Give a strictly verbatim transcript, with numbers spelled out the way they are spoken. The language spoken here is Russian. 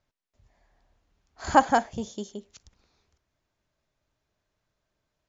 ха ха хи хи